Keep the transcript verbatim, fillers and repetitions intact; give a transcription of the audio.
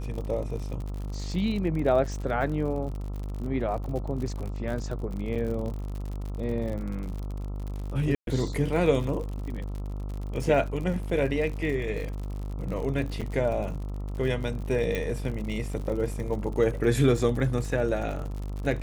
si notabas eso. Sí, me miraba extraño, me miraba como con desconfianza, con miedo. Eh, Oye, pero qué raro, ¿no? Dime. O sea, uno esperaría que, bueno, una chica que obviamente es feminista, tal vez tenga un poco de desprecio a los hombres, no sea la, la que